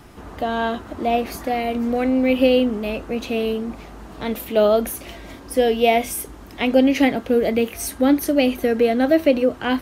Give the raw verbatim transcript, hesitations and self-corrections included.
lifestyle, morning routine, night routine and vlogs. So yes, I'm going to try and upload at least once a week. There will be another video after